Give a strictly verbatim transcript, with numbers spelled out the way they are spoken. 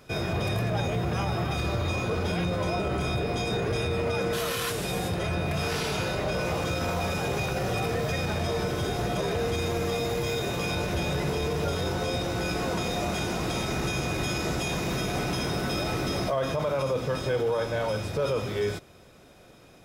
All right, coming out of the turntable right now, instead of the A C